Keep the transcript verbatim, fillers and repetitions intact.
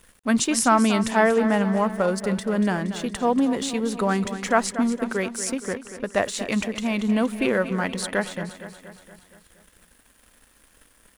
When she saw me entirely metamorphosed into a nun, she told me that she was going to trust me with a great secret, but that she entertained no fear of my discretion.